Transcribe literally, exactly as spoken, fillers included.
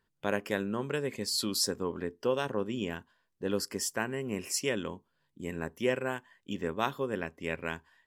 para que al nombre de Jesús se doble toda rodilla de los que están en el cielo y en la tierra y debajo de la tierra,